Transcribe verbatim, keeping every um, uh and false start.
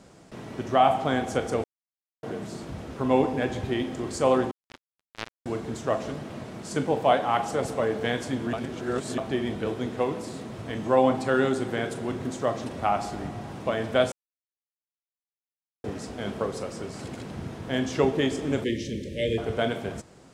The draft plan sets out promote and educate to accelerate wood construction, simplify access by advancing updating building codes, and grow Ontario's advanced wood construction capacity by investing in and processes, and showcase innovation to highlight the benefits